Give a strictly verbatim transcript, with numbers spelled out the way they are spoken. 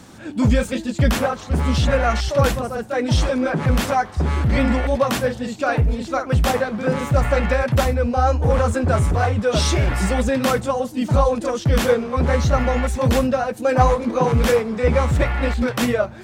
Du wirst richtig geklatscht, bist du schneller, stolperst als deine Stimme im Takt. Bring du Oberflächlichkeiten, ich frag mich bei deinem Bild, ist das dein Dad, deine Mom oder sind das beide? Shit. So sehen Leute aus, die Frauentausch gewinnen und dein Stammbaum ist wohl runder als mein Augenbrauenring. Digga, fick nicht mit mir,